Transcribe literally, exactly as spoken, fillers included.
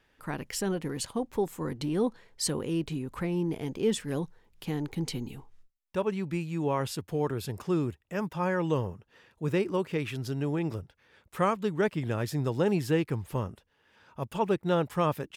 Democratic senator is hopeful for a deal so aid to Ukraine and Israel can continue. W B U R supporters include Empire Loan, with eight locations in New England, proudly recognizing the Lenny Zakem Fund, a public nonprofit